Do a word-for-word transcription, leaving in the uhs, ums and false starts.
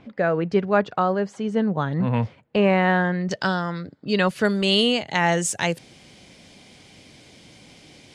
go. We did watch all of season one. Mm-hmm. And, um, you know, for me, as I